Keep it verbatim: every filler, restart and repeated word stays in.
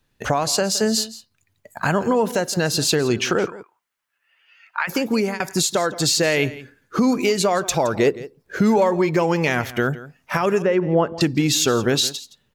processes, I don't know if that's necessarily true. I think we have to start to say, who is our target? Who are we going after? How do they want to be serviced?